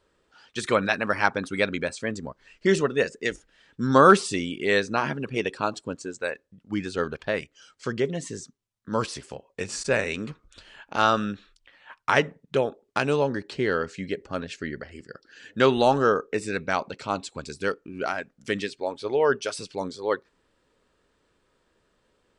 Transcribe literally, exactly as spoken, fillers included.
Just going, that never happened, so we got to be best friends anymore. Here's what it is. If mercy is not having to pay the consequences that we deserve to pay, forgiveness is merciful. It's saying, um, I don't, I no longer care if you get punished for your behavior. No longer is it about the consequences. There, uh, vengeance belongs to the Lord. Justice belongs to the Lord.